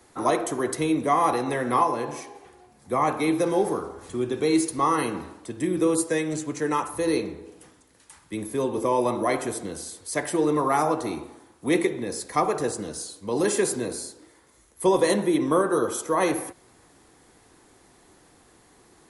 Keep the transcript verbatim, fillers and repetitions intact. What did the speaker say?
like to retain God in their knowledge, God gave them over to a debased mind to do those things which are not fitting, being filled with all unrighteousness, sexual immorality, wickedness, covetousness, maliciousness, full of envy, murder, strife,